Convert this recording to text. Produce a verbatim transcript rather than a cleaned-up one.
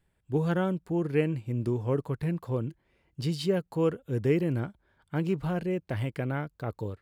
ᱵᱩᱦᱟᱨᱟᱱᱯᱩᱨ ᱨᱮᱱ ᱦᱤᱱᱫᱩ ᱦᱚᱲ ᱠᱚᱴᱷᱮᱱ ᱠᱷᱚᱱ ᱡᱤᱡᱤᱭᱟ ᱠᱚᱨ ᱟᱹᱫᱟᱹᱭ ᱨᱮᱱᱟᱜ ᱟᱸᱜᱤᱵᱷᱟᱨ ᱨᱮ ᱛᱟᱦᱮᱸ ᱠᱟᱱᱟ ᱠᱟᱠᱚᱨ ᱾